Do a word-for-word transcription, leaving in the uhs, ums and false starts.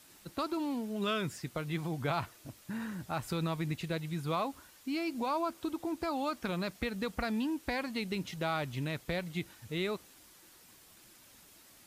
todo um lance para divulgar a sua nova identidade visual e é igual a tudo quanto é outra, né? Perdeu, para mim, perde a identidade, né? Perde eu